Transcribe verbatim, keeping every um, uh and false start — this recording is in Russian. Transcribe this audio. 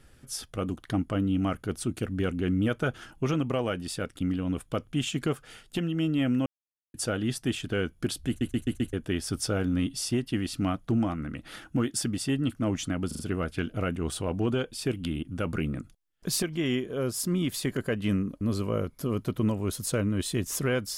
Продукт компании Марка Цукерберга Мета уже набрала десятки миллионов подписчиков. Тем не менее, многие специалисты считают перспективы этой социальной сети весьма туманными. Мой собеседник, научный обозреватель «Радио Свобода» Сергей Добрынин. Сергей, СМИ все как один называют вот эту новую социальную сеть Threads